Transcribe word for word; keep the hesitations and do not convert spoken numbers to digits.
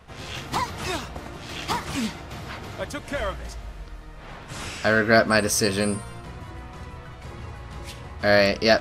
I took care of it. I regret my decision. Alright, yep.